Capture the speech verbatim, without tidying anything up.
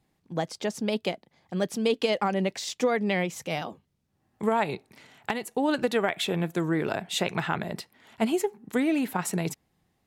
Let's just make it. And let's make it on an extraordinary scale. Right. And it's all at the direction of the ruler, Sheikh Mohammed. And he's a really fascinating